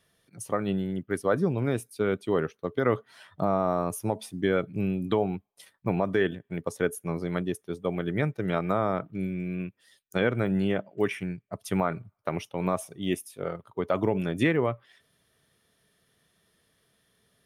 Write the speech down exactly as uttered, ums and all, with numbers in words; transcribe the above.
сравнений не производил, но у меня есть теория, что, во-первых, сама по себе дом, ну, модель непосредственно взаимодействия с дом-элементами, она, наверное, не очень оптимальна, потому что у нас есть какое-то огромное дерево,